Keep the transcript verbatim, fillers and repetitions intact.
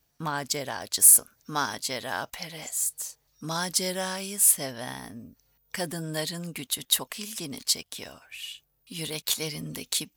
Maceracısın, maceraperest, macerayı seven kadınların gücü çok ilgini çekiyor. Yüreklerindeki